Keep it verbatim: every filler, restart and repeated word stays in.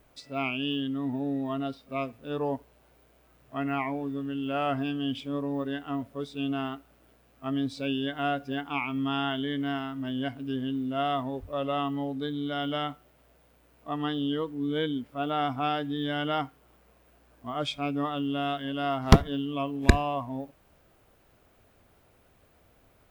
نستعينه ونستغفره ونعوذ بالله من شرور أنفسنا ومن سيئات أعمالنا، من يهده الله فلا مضل له ومن يضلل فلا هادي له، وأشهد أن لا إله إلا الله